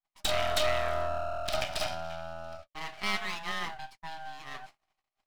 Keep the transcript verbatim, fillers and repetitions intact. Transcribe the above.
Now, hammering on between the uh,